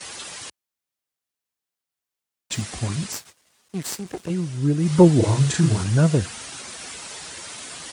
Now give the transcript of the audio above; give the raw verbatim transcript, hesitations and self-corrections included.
Two points. You see that they really belong to one another.